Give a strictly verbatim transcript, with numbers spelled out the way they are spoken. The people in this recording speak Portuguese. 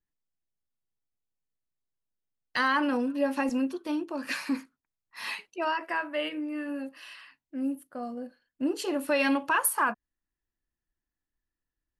Ah, não, já faz muito tempo que eu acabei minha, minha escola. Mentira, foi ano passado.